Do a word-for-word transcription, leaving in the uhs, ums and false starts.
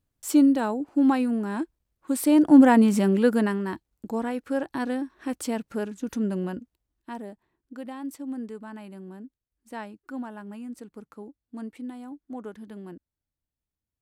सिन्धआव हुमायूँआ हुसैन उमरानीजों लोगो नांना गरायफोर आरो हाथियारफोर जथुमदोंमोन आरो गोदान सोमोन्दो बानायदोंमोन, जाय गोमालांनाय ओनसोलफोरखौ मोनफिन्नायाव मदद होदोंमोन।